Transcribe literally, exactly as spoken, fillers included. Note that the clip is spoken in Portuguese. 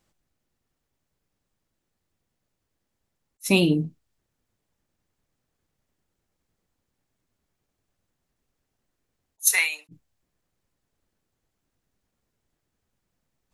Sim. Sei.